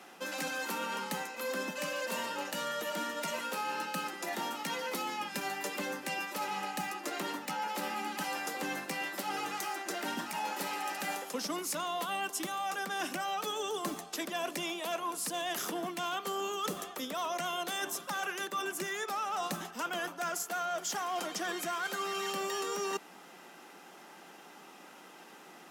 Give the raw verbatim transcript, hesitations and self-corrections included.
خوشون ساعت یار مهربون که گردی عروس خونمون، بیارنت هر گل زیبا همه دستم شام چل زنون.